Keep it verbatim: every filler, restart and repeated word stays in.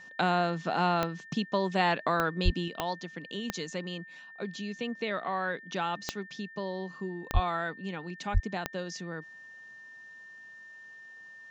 of of people that are maybe all different ages? I mean, or do you think there are jobs for people who are, you know, we talked about those who are